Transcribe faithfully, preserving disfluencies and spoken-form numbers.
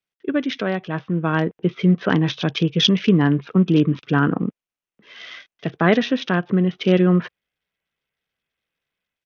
über die Steuerklassenwahl bis hin zu einer strategischen Finanz- und Lebensplanung. Das Bayerische Staatsministerium